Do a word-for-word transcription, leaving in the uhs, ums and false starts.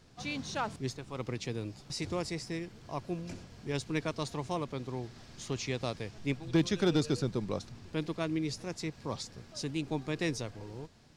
cinci șase. Este fără precedent. Situația este acum, i-aș spune, catastrofală pentru societate. Din de ce credeți că se întâmplă asta? Pentru că administrația e proastă. Sunt incompetenți acolo.